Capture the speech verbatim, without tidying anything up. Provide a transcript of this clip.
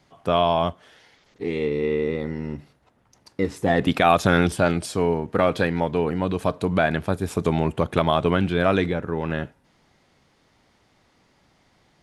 e, estetica, cioè nel senso, però cioè, in modo, in modo fatto bene, infatti è stato molto acclamato, ma in generale Garrone.